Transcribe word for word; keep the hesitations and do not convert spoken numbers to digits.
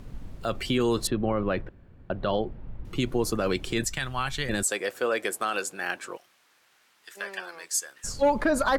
appeal to more of like adult people so that way kids can watch it, and it's like I feel like it's not as natural, if that mm. kind of makes sense. Well, because I